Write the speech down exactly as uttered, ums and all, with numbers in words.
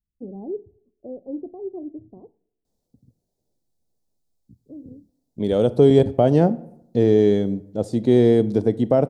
Eh, ¿En qué país ahorita estás? Ujú. Mira, ahora estoy en España, eh, así que desde aquí parto.